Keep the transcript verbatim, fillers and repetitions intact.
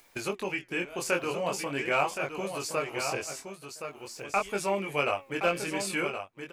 Les autorités procéderont à son égard à cause de sa grossesse. À présent, nous voilà, mesdames et messieurs,